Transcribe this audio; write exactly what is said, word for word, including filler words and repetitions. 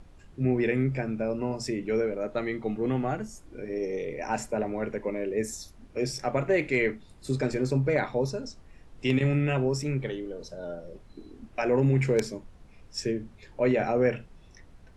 Me hubiera encantado, no, sí, yo de verdad también con Bruno Mars, eh, hasta la muerte con él. Es, es, aparte de que sus canciones son pegajosas, tiene una voz increíble, o sea, valoro mucho eso. Sí. Oye, a ver,